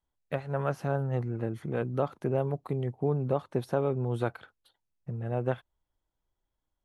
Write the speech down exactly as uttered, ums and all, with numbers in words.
احنا مثلا ال- ال- الضغط ده ممكن يكون ضغط بسبب المذاكرة، ان انا داخل